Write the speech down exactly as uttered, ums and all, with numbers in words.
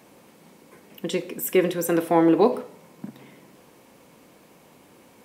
which is given to us in the formula book.